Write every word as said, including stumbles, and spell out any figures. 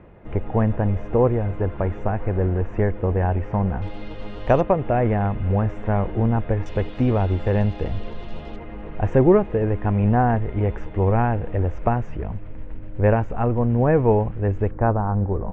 que cuentan historias del paisaje del desierto de Arizona. Cada pantalla muestra una perspectiva diferente. Asegúrate de caminar y explorar el espacio. Verás algo nuevo desde cada ángulo.